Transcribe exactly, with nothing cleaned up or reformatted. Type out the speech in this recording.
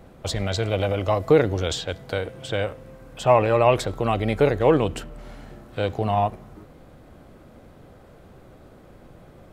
Sinna sellele veel ka kõrguses, et see saal ei ole algselt kunagi nii kõrge olnud, kuna